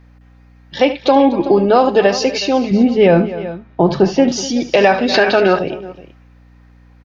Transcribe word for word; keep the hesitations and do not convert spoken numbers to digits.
Rectangle au nord de la section du Muséum, entre celle-ci et la rue Saint-Honoré.